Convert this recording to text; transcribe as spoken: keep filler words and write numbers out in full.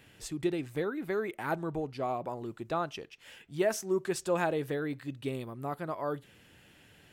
who did a very, very admirable job on Luka Doncic. Yes, Luka still had a very good game. I'm not going to argue